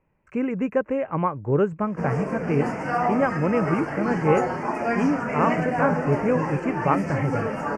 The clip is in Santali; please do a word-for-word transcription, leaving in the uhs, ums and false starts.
ᱥᱠᱤᱞ ᱤᱫᱤ ᱠᱟᱛᱮ ᱟᱢᱟᱜ ᱜᱚᱨᱚᱡ ᱵᱟᱝ ᱛᱟᱦᱮᱸ ᱠᱷᱟᱹᱛᱤᱨ ᱤᱧᱟᱹᱜ ᱢᱚᱱᱮ ᱦᱩᱭᱩᱜ ᱠᱟᱱᱟ ᱡᱮ ᱤᱧ ᱟᱢ ᱪᱮᱛᱟᱱ ᱯᱟᱹᱛᱭᱟᱹᱣ ᱩᱪᱤᱛ ᱵᱟᱝ ᱛᱟᱦᱮᱸ ᱠᱟᱱᱟ ᱾